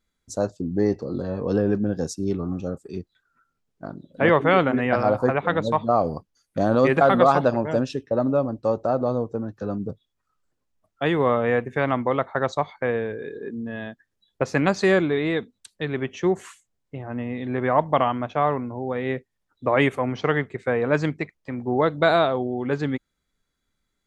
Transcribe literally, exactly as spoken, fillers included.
نساعد في البيت ولا ولا يلم الغسيل ولا مش عارف ايه. يعني ما ايوه كله فعلا، بينجح على هي دي فكره، حاجه مالناش صح. دعوه. يعني لو هي انت دي قاعد حاجه لوحدك صح ما فعلا. بتعملش الكلام ده، ما انت قاعد لوحدك ما بتعمل الكلام ده. ايوه هي دي فعلا، بقول لك حاجه صح. آه، ان بس الناس هي اللي ايه، اللي بتشوف يعني اللي بيعبر عن مشاعره ان هو ايه، ضعيف او مش راجل كفايه، لازم تكتم جواك بقى، او لازم